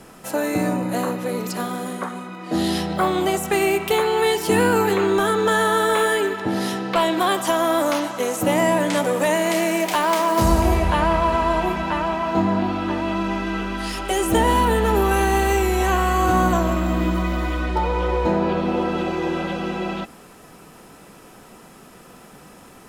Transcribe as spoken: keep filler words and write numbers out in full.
For you every time, only speaking with you in my mind. Bite my tongue, is there another way out? out, out? Is there another way out?